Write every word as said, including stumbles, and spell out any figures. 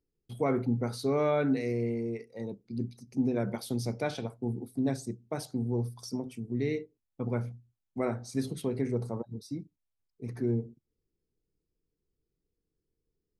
trop avec une personne et, et la, petite- la personne s'attache alors qu'au au final, c'est pas ce que vous, forcément tu voulais. Enfin, bref, voilà, c'est des trucs sur lesquels je dois travailler aussi. Et que,